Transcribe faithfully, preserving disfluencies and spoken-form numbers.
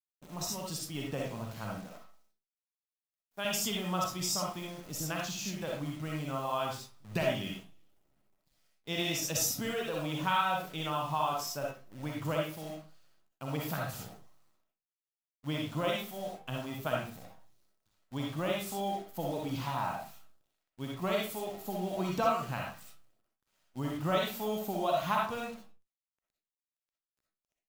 It must not just be a date on a calendar. Thanksgiving must be something, it's an attitude that we bring in our lives daily. It is a spirit that we have in our hearts that we're grateful and we're thankful. We're grateful and we're thankful. We're grateful for what we have. We're grateful for what we don't have. We're grateful for what happened.